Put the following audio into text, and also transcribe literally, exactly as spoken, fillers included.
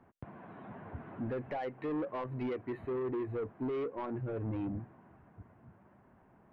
The title of the episode is a play on her name.